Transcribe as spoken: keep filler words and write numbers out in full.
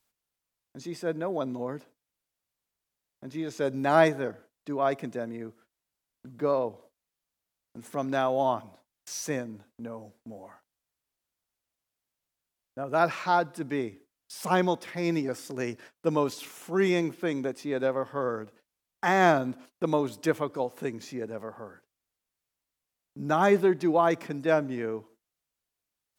And she said, no one, Lord. And Jesus said, neither do I condemn you. Go, and from now on, sin no more. Now that had to be simultaneously the most freeing thing that she had ever heard and the most difficult thing she had ever heard. Neither do I condemn you.